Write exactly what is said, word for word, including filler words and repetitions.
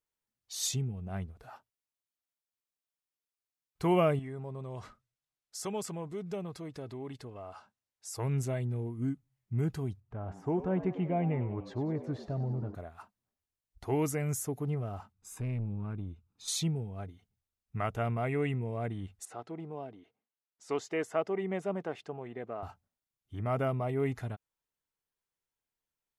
死もないのだ。とはいうものの、そもそもブッダの説いた道理とは、存在の有、無といった相対的概念を超越したものだから、当然そこには生もあり、死もあり、また迷いもあり、悟りもあり、そして悟り目覚めた人もいれば、未だ迷いから